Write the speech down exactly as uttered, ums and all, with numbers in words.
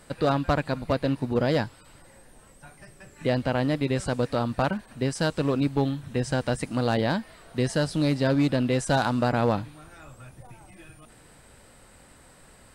Batu Ampar, Kabupaten Kuburaya. Di antaranya di Desa Batu Ampar, Desa Teluk Nibung, Desa Tasikmalaya, Desa Sungai Jawi, dan Desa Ambarawa.